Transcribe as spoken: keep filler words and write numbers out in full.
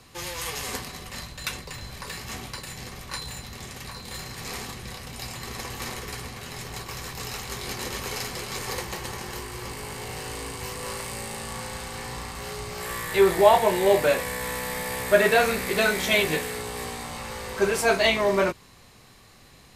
It was wobbling a little bit, but it doesn't it doesn't change it because this has angular momentum.